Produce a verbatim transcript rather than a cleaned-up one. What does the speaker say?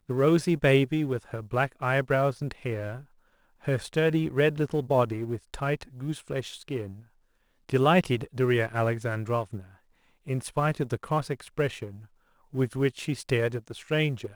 The rosy baby with her black eyebrows and hair, her sturdy red little body with tight goose-flesh skin, delighted Darya Alexandrovna, in spite of the cross expression with which she stared at the stranger.